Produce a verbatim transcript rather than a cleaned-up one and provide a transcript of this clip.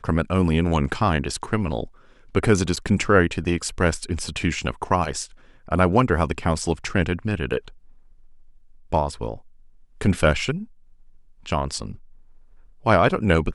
sacrament only in one kind is criminal, because it is contrary to the expressed institution of Christ, and I wonder how the Council of Trent admitted it. Boswell. Confession? Johnson. Why, I don't know, but